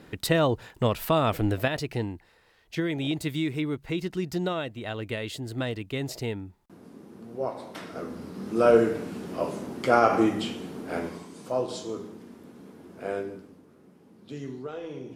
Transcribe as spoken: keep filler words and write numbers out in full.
hotel not far from the Vatican. During the interview, he repeatedly denied the allegations made against him. What a load of garbage and falsehood and deranged